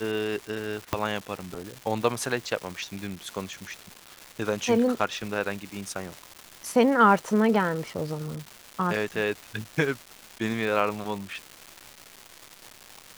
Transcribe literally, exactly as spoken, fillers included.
ıı, ıı, falan yaparım böyle. Onda mesela hiç yapmamıştım. Dümdüz konuşmuştum. Neden? Çünkü Senin karşımda herhangi bir insan yok. senin artına gelmiş o zaman. Evet Artı. evet. Benim yararım olmuştu.